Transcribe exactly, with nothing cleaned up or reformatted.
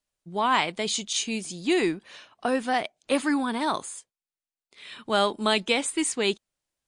why they should choose you over everyone else? Well, my guest this week